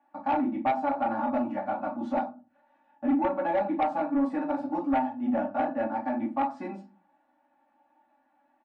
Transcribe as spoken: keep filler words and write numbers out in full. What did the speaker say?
kali di Pasar Tanah Abang, Jakarta Pusat. Ribuan pedagang di pasar grosir tersebut telah didata dan akan divaksin